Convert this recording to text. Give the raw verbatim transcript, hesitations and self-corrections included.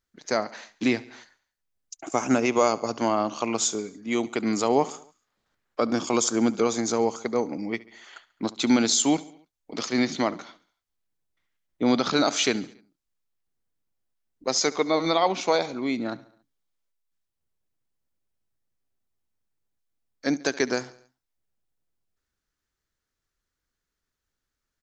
بتاع ليها. فاحنا ايه بقى بعد ما نخلص اليوم كده نزوغ، بعد ما نخلص اليوم الدراسي نزوغ كده ونقوم ايه نطين من السور وداخلين نتمرجع، يقوموا داخلين قفشنا. بس كنا بنلعبوا شوية حلوين يعني. انت كده.